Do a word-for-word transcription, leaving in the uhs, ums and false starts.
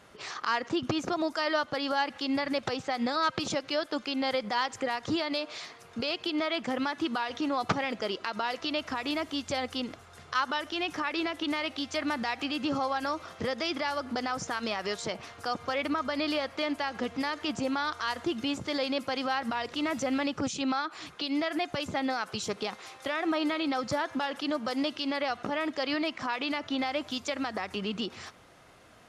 આર્થિક ભીસમાં મુકાયેલો આ પરિવાર કિન્નરને પૈસા ન આપી શક્યો તો કિન્નરે દાજ રાખી અને બે કિન્નરે ઘરમાંથી બાળકીનું અપહરણ કરી આ બાળકીને ખાડીના કીચડ આ બાળકીને ખાડીના કિનારે કીચડમાં દાટી દીધી હોવાનો હૃદયદ્રાવક બનાવ સામે આવ્યો છે. કફ પરેડમાં બનેલી અત્યંત આ ઘટના કે જેમાં આર્થિક ભીસને લઈને પરિવાર બાળકીના જન્મની ખુશીમાં કિન્નરને પૈસા ન આપી શક્યા. ત્રણ મહિનાની નવજાત બાળકીનું બંને કિન્નરે અપહરણ કર્યું ને ખાડીના કિનારે કીચડમાં દાટી દીધી.